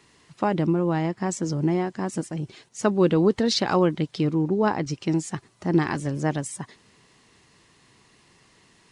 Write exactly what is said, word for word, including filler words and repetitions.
da Marwa ya kasa zaune ya kasa tsaye saboda wutar sha'awar da ke ruruwa a jikinsa tana a zalzararsa.